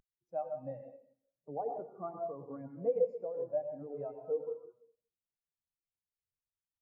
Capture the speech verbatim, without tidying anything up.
It's out in May. The Life of Crime program may have started back in early October.